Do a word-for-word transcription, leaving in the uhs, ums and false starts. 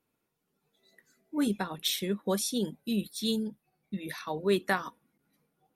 为保持活性浴巾与好味道